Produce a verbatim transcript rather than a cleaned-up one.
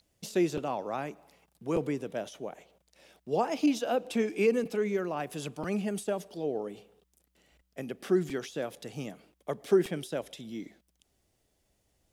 He sees it all, right? Will be the best way. What he's up to in and through your life is to bring himself glory and to prove yourself to him, or prove himself to you.